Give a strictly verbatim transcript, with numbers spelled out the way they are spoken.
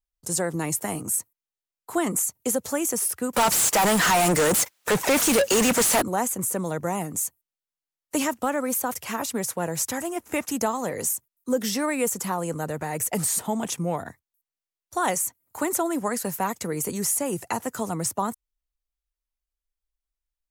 deserve nice things. Quince is a place to scoop up stunning high-end goods for fifty to eighty percent less than similar brands. They have buttery soft cashmere sweaters starting at fifty dollars, luxurious Italian leather bags, and so much more. Plus, Quince only works with factories that use safe, ethical, and responsible